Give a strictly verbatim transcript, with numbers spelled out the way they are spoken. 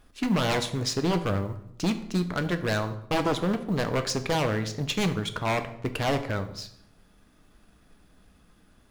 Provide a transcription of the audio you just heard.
A few miles from the city of Rome, deep, deep underground, are those wonderful networks of galleries and chambers called the catacombs.